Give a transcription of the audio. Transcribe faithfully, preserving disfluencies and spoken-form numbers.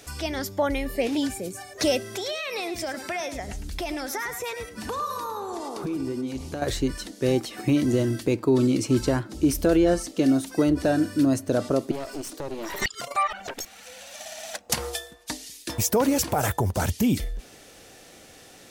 que nos ponen felices, que tienen sorpresas, que nos hacen ¡boom! Historias que nos cuentan nuestra propia historia. Historias para compartir.